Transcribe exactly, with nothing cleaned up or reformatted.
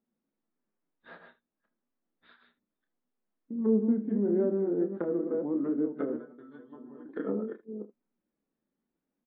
No sé si me voy a dejar volver a estar.